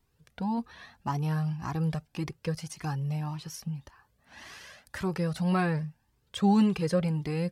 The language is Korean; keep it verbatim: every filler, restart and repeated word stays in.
또 마냥 아름답게 느껴지지가 않네요 하셨습니다. 그러게요. 정말 좋은 계절인데